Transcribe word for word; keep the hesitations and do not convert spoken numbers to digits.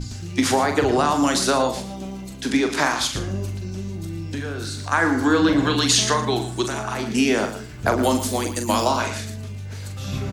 before I could allow myself to be a pastor. Because I really, really struggled with that idea at one point in my life.